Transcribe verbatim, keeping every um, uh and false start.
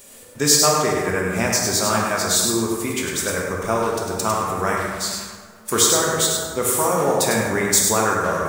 This updated and enhanced design has a slew of features that have propelled it to the top of the rankings. For starters, the Frywall ten Green Splatter Guard